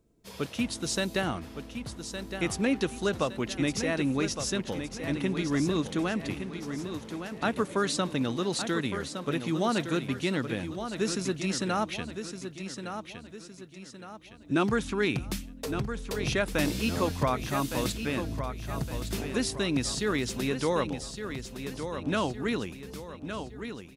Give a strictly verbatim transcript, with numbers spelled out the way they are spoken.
but keeps the scent down. But keeps the scent down. It's made to flip up, which makes adding waste simple and can be removed to empty. I prefer something a little sturdier, but if you want a good beginner bin, this is a decent option. This is a decent option. This is a decent option. Number three. Number three. Chef'n EcoCrock Compost Bin. This thing is seriously adorable. No, really. No, really.